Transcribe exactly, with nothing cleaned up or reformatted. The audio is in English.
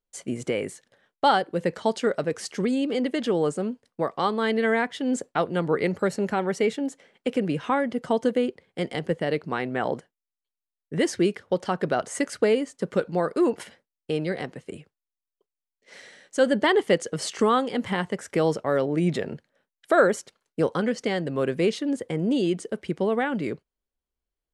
these days. But with a culture of extreme individualism, where online interactions outnumber in-person conversations, it can be hard to cultivate an empathetic mind meld. This week, we'll talk about six ways to put more oomph in your empathy. So the benefits of strong empathic skills are a legion. First, you'll understand the motivations and needs of people around you.